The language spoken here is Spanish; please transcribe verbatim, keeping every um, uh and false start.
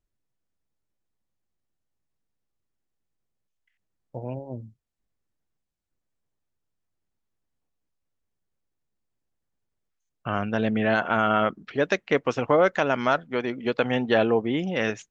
Oh, ándale, mira, ah, fíjate que pues el juego de calamar, yo digo, yo también ya lo vi,